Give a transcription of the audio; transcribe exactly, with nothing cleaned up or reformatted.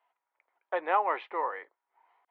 And now our story.